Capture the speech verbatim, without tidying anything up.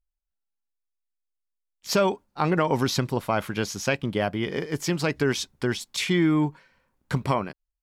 So I'm going to oversimplify for just a second, Gabby. It, it seems like there's there's two components.